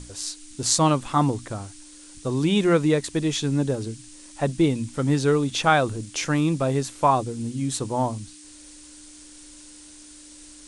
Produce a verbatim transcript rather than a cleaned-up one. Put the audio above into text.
the son of Hamilcar, the leader of the expedition in the desert, had been, from his early childhood, trained by his father in the use of arms.